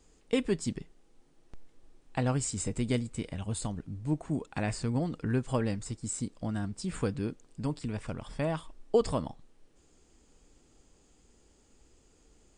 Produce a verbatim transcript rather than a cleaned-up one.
et petit b. Alors ici, cette égalité, elle ressemble beaucoup à la seconde. Le problème, c'est qu'ici, on a un petit fois deux, donc il va falloir faire autrement.